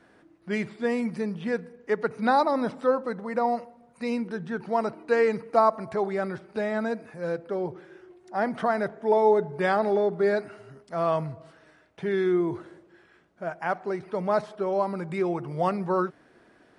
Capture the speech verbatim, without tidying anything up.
these things, and just, if it's not on the surface, we don't seem to just want to stay and stop until we understand it. Uh, so I'm trying to slow it down a little bit um, to uh, aptly so much so I'm going to deal with one verse.